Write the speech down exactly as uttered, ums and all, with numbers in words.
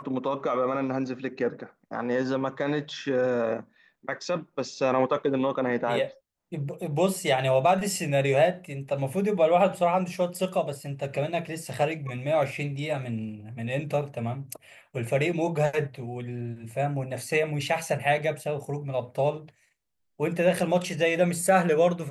كنت متوقع بأمانة إن هانز فليك يرجع، يعني إذا ما كانتش آه، مكسب، بس أنا متأكد إن هو كان هيتعادل. هي بص، يعني هو بعد السيناريوهات انت المفروض يبقى الواحد بصراحه عنده شويه ثقه، بس انت كمانك لسه خارج من مية وعشرين دقيقه من من انتر، تمام. والفريق مجهد والفهم والنفسيه مش احسن حاجه بسبب خروج من الابطال، وانت داخل ماتش زي ده مش سهل برضه.